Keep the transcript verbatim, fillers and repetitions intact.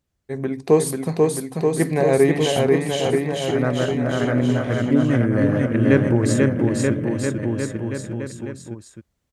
بالتوست بالتوست جبنة قريش قريش قريش انا ب... انا من محبين ال- اللب واللب واللب واللب واللب واللب واللب